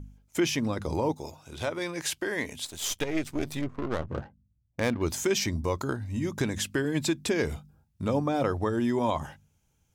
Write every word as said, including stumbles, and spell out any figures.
Fishing like a local is having an experience that stays with you forever. And with Fishing Booker, you can experience it too, no matter where you are.